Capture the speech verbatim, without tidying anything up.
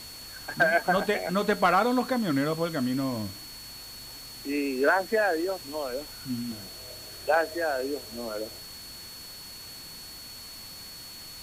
¿No te, no te pararon los camioneros por el camino? Y gracias a Dios no, ¿verdad? Mm. Gracias a Dios no, ¿verdad?